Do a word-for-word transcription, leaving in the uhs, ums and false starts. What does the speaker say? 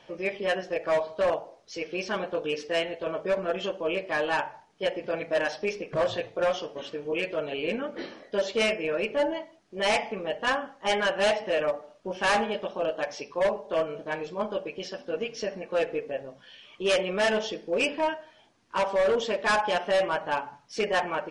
Το δύο χιλιάδες δεκαοκτώ ψηφίσαμε τον Κλεισθένη, τον οποίο γνωρίζω πολύ καλά, γιατί τον υπερασπίστηκα ως εκπρόσωπο στη Βουλή των Ελλήνων. Το σχέδιο ήταν να έρθει μετά ένα δεύτερο που θα άνοιγε το χωροταξικό των οργανισμών τοπικής αυτοδιοίκησης σε εθνικό επίπεδο. Η ενημέρωση που είχα αφορούσε κάποια θέματα συνταγματικά.